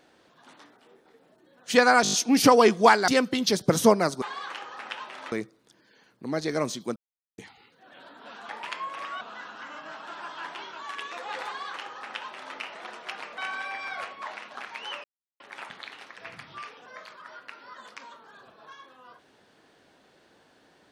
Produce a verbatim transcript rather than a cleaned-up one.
Fui a dar un show a Iguala, cien pinches personas, güey. Nomás llegaron cincuenta.